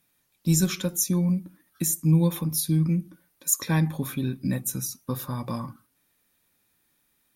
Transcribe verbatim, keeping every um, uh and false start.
Diese Station ist nur von Zügen des Kleinprofil-Netzes befahrbar.